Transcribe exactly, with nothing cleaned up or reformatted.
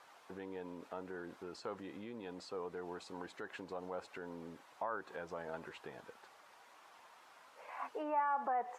living in under the Soviet Union, so there were some restrictions on Western art, as I understand it. Yeah, but